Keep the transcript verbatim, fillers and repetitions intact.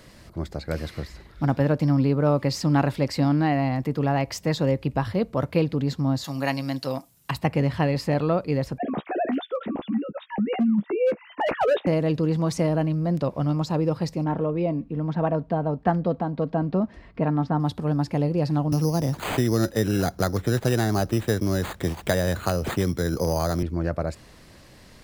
¿Cómo estás? Gracias por esto. Bueno, Pedro tiene un libro que es una reflexión eh, titulada Exceso de equipaje, ¿por qué el turismo es un gran invento hasta que deja de serlo? Y de eso tenemos que hablar en los próximos minutos también. ¿Sí? ¿Ha dejado de ser el turismo ese gran invento o no hemos sabido gestionarlo bien y lo hemos abaratado tanto, tanto, tanto que ahora nos da más problemas que alegrías en algunos lugares? Sí, bueno, el, la, la cuestión está llena de matices, no es que, que haya dejado siempre o ahora mismo ya para...